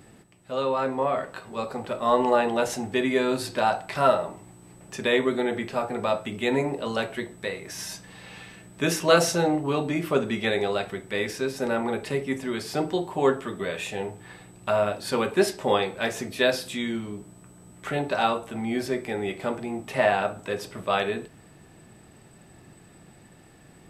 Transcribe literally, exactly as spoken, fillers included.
Hello, I'm Mark. Welcome to online lesson videos dot com. Today we're going to be talking about beginning electric bass. This lesson will be for the beginning electric bassist, and I'm going to take you through a simple chord progression. Uh, so at this point I suggest you print out the music and the accompanying tab that's provided.